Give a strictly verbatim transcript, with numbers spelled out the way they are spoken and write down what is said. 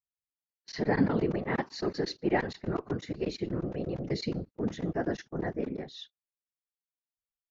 Seran eliminats els aspirants que no aconsegueixin un mínim de cinc punts en cadascuna d'elles.